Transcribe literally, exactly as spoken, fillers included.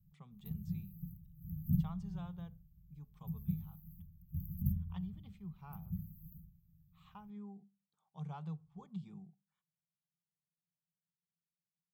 from Gen Z, chances are that you probably haven't. And even if you have, have you, or rather, would you